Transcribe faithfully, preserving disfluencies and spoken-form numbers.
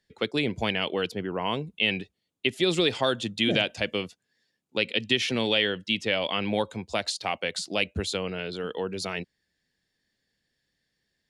quickly and point out where it's maybe wrong. And it feels really hard to do yeah. that type of like additional layer of detail on more complex topics like personas or, or design.